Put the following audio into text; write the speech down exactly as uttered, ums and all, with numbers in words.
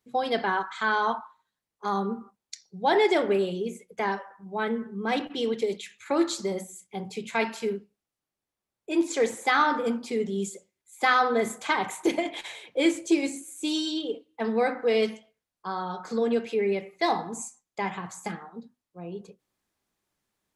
point about how um, one of the ways that one might be able to approach this and to try to insert sound into these soundless text is to see and work with uh, colonial period films that have sound, right?